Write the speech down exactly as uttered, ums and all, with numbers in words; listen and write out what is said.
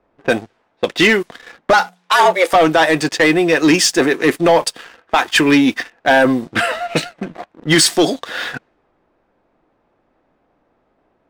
then it's up to you. But I hope you found that entertaining, at least, if if not factually um, useful.